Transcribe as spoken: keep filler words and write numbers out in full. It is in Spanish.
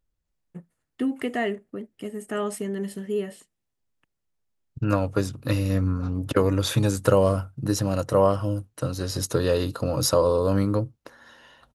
¿Tú qué tal? Pues, ¿qué has estado haciendo en esos días? No, pues em, yo los fines de trabajo, de semana trabajo, entonces estoy ahí como sábado, domingo